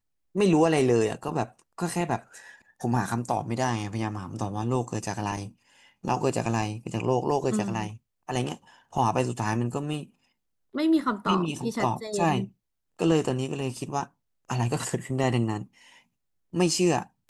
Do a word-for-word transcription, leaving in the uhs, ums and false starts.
ไม่รู้อะไรเลยอ่ะก็แบบก็แค่แบบผมหาคำตอบไม่ได้ไงพยายามหาคำตอบว่าโลกเกิดจากอะไรเราเกิดจากอะไรเกิดจากโลกโลกเกิดอืมจากอะไรอะไรเงี้ยพอหาไปสุดท้ายมันก็ไม่ไม่มีคำตไม่อบที่มีคำตชัดเจอบใช่นก็เลยตอนนี้ก็เลยคิดว่าอะไรก็เกิดขึ้นได้ดังนั้นไม่เชื่อ